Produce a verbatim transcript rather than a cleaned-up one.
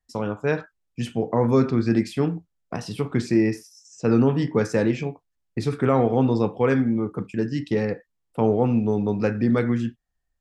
sans rien faire, juste pour un vote aux élections, bah, c'est sûr que c'est, ça donne envie, quoi, c'est alléchant. Et sauf que là, on rentre dans un problème, euh, comme tu l'as dit, qui est, enfin, on rentre dans, dans de la démagogie